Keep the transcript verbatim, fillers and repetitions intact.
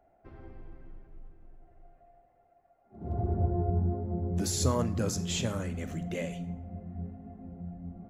The sun doesn't shine every day.